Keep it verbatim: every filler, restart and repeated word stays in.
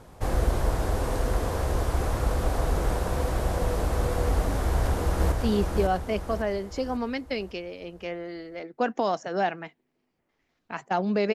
Sí, sí, o haces cosas. Llega un momento en que, en que el, el cuerpo se duerme. Hasta un bebé